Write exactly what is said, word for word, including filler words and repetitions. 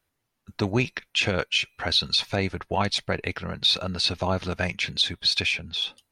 The weak church presence favored widespread ignorance and the survival of ancient superstitions.